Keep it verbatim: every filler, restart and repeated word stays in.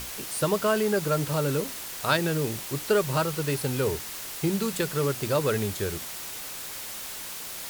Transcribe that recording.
సమకాలీన గ్రంథాలలో ఆయనను ఉత్తర భారతదేశంలో హిందూ చక్రవర్తిగా వర్ణించారు.